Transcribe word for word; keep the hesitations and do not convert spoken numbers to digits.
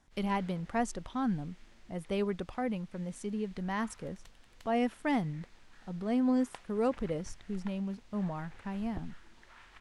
It had been pressed upon them, as they were departing from the city of Damascus, by a friend, a blameless chiropodist whose name was Omar Khayyam.